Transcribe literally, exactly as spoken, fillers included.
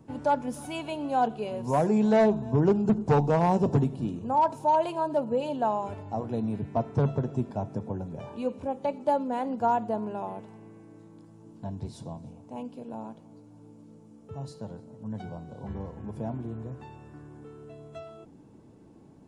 without receiving your gifts. வழியில விழுந்து போகாதபடிக்கு not falling on the way, Lord. அவர்களை நீர் பத்திரப்படுத்தி காத்துக்கொள்ளுங்க. You protect them and guard them, Lord. நன்றி சுவாமி. Thank you, Lord. பாஸ்டர் முன்னாடி வாங்க. உங்க உங்க ஃபேமிலி எங்க?